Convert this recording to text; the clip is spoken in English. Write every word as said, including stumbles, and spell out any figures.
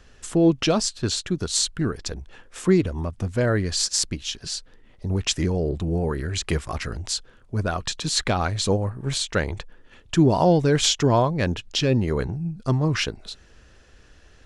full justice to the spirit and freedom of the various speeches, in which the old warriors give utterance, without disguise or restraint, to all their strong and genuine emotions.